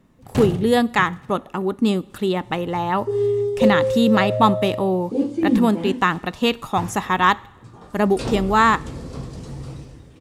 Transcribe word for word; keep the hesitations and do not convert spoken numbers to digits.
คุยเรื่องการปลดอาวุธนิวเคลียร์ไปแล้วขณะที่ไมค์ ปอมเปโอรัฐมนตรีต่างประเทศของสหรัฐระบุเพียงว่า